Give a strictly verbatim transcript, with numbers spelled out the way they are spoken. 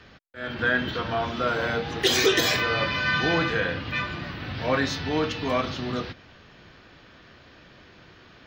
लेन then का मामला है तो ये बोझ है और इस बोझ को हर सूरत